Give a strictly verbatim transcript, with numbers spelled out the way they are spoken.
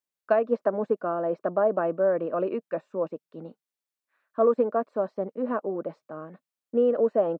Kaikista musikaaleista Bye Bye Birdie oli ykkössuosikkini. Halusin katsoa sen yhä uudestaan, niin usein